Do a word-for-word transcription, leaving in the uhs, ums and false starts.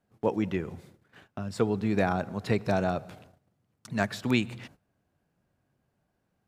what we do. Uh, so we'll do that. We'll take that up next week.